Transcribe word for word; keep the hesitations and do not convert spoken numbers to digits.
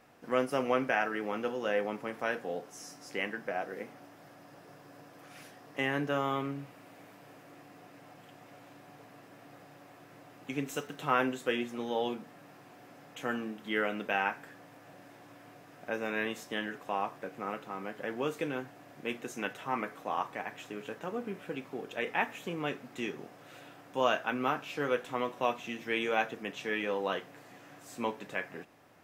It runs on one battery, one double A, one point five volts, standard battery. And um, you can set the time just by using the little turn gear on the back, as on any standard clock that's not atomic. I was going to make this an atomic clock, actually, which I thought would be pretty cool, which I actually might do. But I'm not sure if atomic clocks use radioactive material like smoke detectors.